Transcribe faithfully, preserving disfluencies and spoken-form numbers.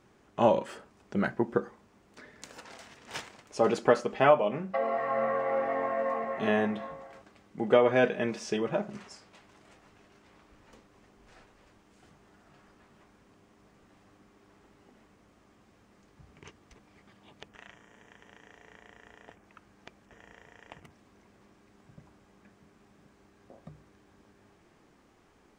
of the MacBook Pro. So I just press the power button and we'll go ahead and see what happens.